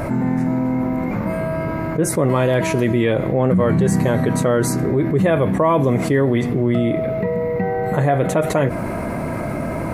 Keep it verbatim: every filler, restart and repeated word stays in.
This one might actually be a, one of our discount guitars. We, we have a problem here. We, we, I have a tough time